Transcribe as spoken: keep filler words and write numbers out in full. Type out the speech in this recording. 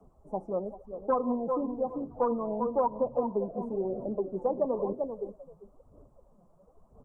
por municipio con un enfoque en veintiséis de los veintiséis